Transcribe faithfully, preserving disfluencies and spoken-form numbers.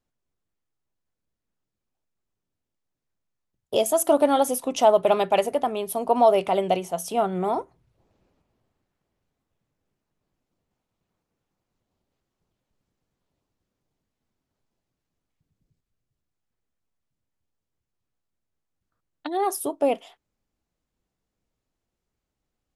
Esas creo que no las he escuchado, pero me parece que también son como de calendarización, ¿no? Ah, súper.